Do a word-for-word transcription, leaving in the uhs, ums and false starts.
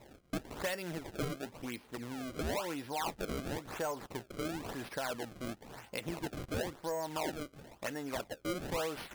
setting his tribal chief, and he always locked up the blood cells to please his tribal chief, and he gets killed for a moment, and then you got the Usos